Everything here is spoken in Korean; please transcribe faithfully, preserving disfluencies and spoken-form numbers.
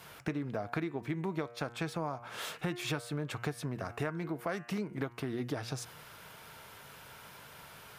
드립니다. 그리고 빈부격차 최소화해 주셨으면 좋겠습니다. 대한민국 파이팅! 이렇게 얘기하셨습니다.